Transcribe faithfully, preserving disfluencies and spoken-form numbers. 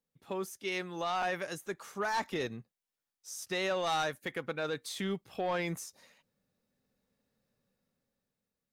post-game live as the Kraken stay alive, pick up another two points.